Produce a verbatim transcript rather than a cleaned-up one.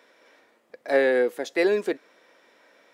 äh, verstellen. Für